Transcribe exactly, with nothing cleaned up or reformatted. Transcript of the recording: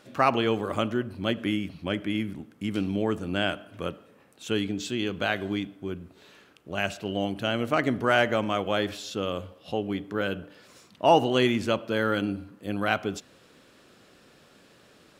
Probably over a hundred, might be, might be even more than that. But so you can see a bag of wheat would last a long time. If I can brag on my wife's uh, whole wheat bread, all the ladies up there in, in Rapids,